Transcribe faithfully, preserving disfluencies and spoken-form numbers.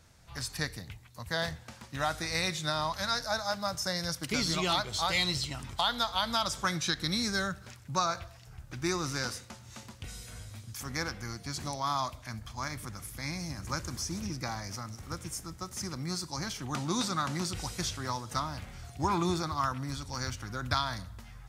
is ticking, okay? You're at the age now, and I, I, I'm not saying this because... He's you know, the youngest. I, I, Danny's the youngest. I'm not, I'm not a spring chicken either, but the deal is this. Forget it, dude. Just go out and play for the fans. Let them see these guys. On, let's, let's see the musical history. We're losing our musical history all the time. We're losing our musical history. They're dying.